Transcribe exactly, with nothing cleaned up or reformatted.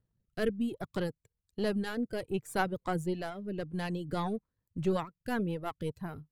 عربی اقرت لبنان کا ایک سابقہ ضلع و لبنانی گاؤں جو عکہ میں واقع تھا۔